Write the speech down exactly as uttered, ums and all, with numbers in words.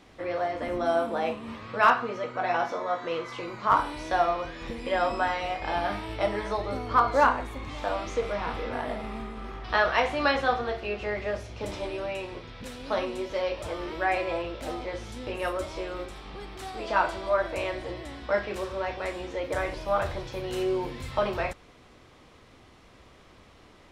I realized I love like rock music, but I also love mainstream pop. So, you know, my uh, end result is pop rock. So I'm super happy about it. Um, I see myself in the future just continuing playing music and writing and just being able to reach out to more fans and more people who like my music. And I just want to continue honing my